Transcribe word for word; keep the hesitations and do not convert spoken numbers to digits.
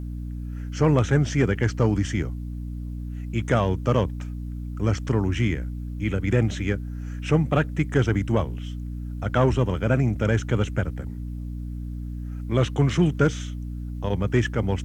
Són l'essència d'aquesta audició, i que el tarot, l'astrologia i l'evidència són pràctiques habituals a causa del gran interès que desperten. Les consultes, el mateix que molts